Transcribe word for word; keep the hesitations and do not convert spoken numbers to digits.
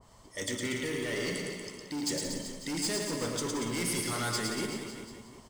educator या एक teacher teacher को बच्चों को ये सिखाना चाहिए